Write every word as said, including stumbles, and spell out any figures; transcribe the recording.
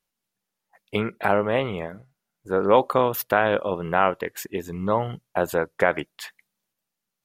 In Armenia, the local style of narthex is known as a gavit.